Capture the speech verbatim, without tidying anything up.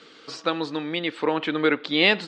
Estamos no mini front número quinhentos